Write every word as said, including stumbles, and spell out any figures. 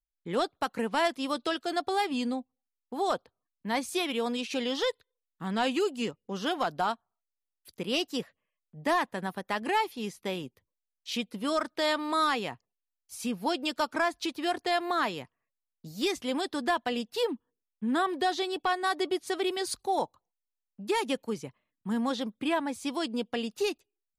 Лед покрывает его только наполовину. Вот, на севере он еще лежит, а на юге уже вода. В-третьих, дата на фотографии стоит четвёртое мая. Сегодня как раз четвёртое мая. Если мы туда полетим, нам даже не понадобится времяскок. Дядя Кузя, мы можем прямо сегодня полететь